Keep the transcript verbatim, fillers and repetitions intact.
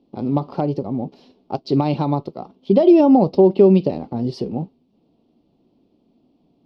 あの幕張とかも、あっち舞浜とか。左上はもう東京みたいな感じですよ、もう。